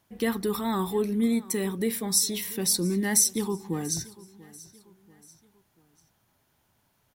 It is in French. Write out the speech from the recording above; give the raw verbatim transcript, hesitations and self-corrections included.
gardera un rôle militaire défensif face aux menaces iroquoises.